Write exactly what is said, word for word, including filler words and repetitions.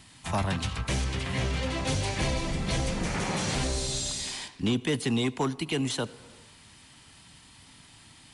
farany. Ny pejiny politika no isa